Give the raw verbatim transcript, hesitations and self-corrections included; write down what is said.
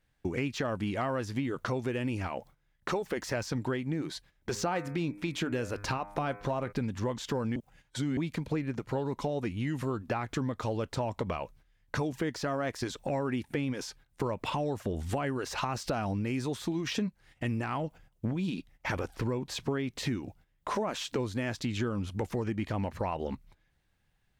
H R V, R S V, or COVID anyhow? Cofix has some great news. Besides being featured as a top five product in the drugstore news, we completed the protocol that you've heard Doctor McCullough talk about. Cofix R X is already famous for a powerful virus-hostile nasal solution, and now we have a throat spray too. Crush those nasty germs before they become a problem.